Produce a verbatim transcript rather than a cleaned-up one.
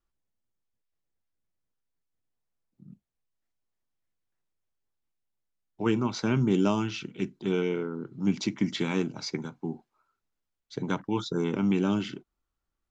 Oui, non, c'est un mélange et- euh, multiculturel à Singapour. Singapour, c'est un mélange.